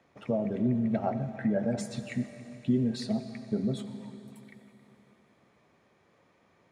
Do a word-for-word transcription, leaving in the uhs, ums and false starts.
de Léningrad, puis à l'Institut Guy-Nessin de Moscou.